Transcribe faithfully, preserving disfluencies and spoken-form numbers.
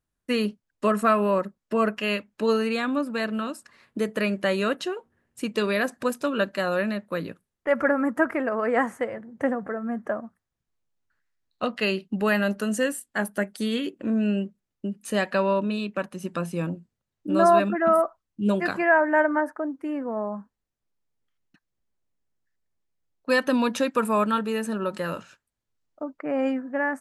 Sí, por favor, porque podríamos vernos de treinta y ocho si te hubieras puesto bloqueador en el cuello. Te prometo que lo voy a hacer, te lo prometo. Ok, bueno, entonces hasta aquí mm, se acabó mi participación. Nos No, vemos pero yo nunca. quiero hablar más contigo. Cuídate mucho y por favor no olvides el bloqueador. Ok, gracias.